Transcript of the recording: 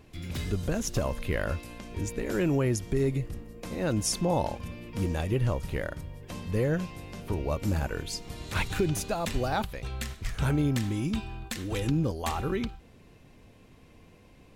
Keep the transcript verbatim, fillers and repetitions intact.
The best healthcare is there in ways big and small. United Healthcare. There for what matters. I couldn't stop laughing. I mean, me? Win the lottery?